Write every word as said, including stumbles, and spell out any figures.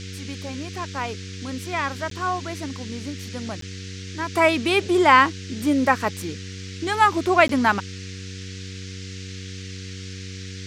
सिबिथायनि थाखाय मोनसे आरजाथाव बेसेनखौ मिजिंथिदोंमोन, नाथाय बे बिलआ दिन दाखाथि! नों आंखौ थगायदों नामा?